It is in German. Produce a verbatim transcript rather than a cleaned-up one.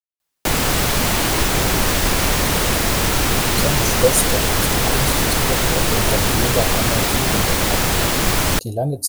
Seine Schwester ist die Kunsthistorikerin Daniela Anna Diebenbeck, die lange